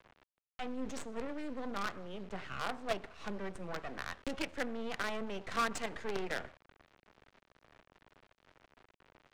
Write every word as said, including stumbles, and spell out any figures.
And you just literally will not need to have like hundreds more than that. Take it from me, I am a content creator.